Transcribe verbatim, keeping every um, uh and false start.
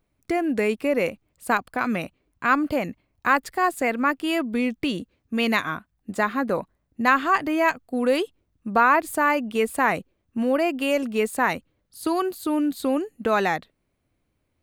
ᱢᱤᱫᱴᱟᱝ ᱫᱟᱹᱭᱠᱟᱹ ᱨᱮ, ᱥᱟᱵ ᱠᱟᱜ ᱢᱮ ᱟᱢ ᱴᱷᱮᱱ ᱟᱪᱠᱟ ᱥᱮᱨᱢᱟᱠᱤᱭᱟᱹ ᱵᱤᱨᱴᱴᱤ ᱢᱮᱱᱟᱜᱼᱟ ᱡᱟᱦᱟᱸ ᱫᱚ ᱱᱟᱦᱟᱜ ᱨᱮᱭᱟᱜ ᱠᱩᱲᱟᱹᱭ ᱵᱟᱨ ᱥᱟᱭ ᱜᱮᱥᱟᱭ ᱢᱚᱲᱮ ᱜᱮᱞ ᱜᱮᱥᱟᱭ ᱥᱩᱱ ᱥᱩᱱ ᱥᱩᱱ ᱰᱚᱞᱟᱨ ᱾